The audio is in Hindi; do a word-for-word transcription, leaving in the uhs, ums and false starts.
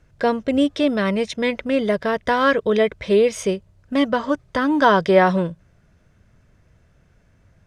कंपनी के मैनेजमेंट में लगातार उलट फेर से मैं बहुत तंग आ गया हूँ।